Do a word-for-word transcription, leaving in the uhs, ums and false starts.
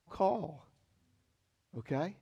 call. Okay?